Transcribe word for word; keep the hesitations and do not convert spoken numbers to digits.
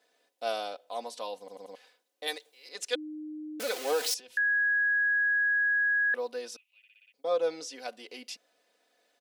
Uh, almost all of them. And it's good that it works. If good old days of modems, you had the A T